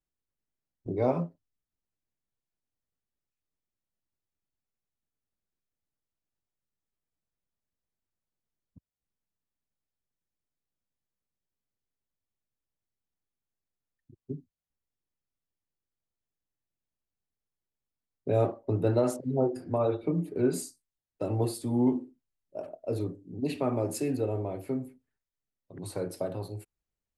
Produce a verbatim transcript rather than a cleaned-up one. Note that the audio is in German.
Ja, ja. Und wenn das dann halt mal fünf ist, dann musst du, äh, also nicht mal mal zehn, sondern mal fünf, dann musst du halt zweitausend.